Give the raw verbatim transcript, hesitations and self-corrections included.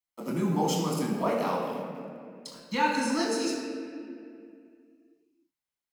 The new Motionless in White album? Yeah, because Lindsay's